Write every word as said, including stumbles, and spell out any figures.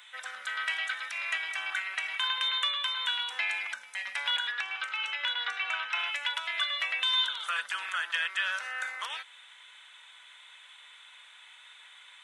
Fatima Dada.